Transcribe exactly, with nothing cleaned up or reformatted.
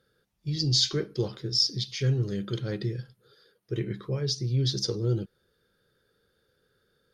Using script blockers is generally a good idea, but it requires the user to learn about them.